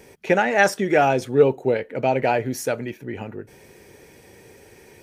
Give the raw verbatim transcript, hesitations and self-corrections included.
Can I ask you guys real quick about a guy who's seventy-three hundred?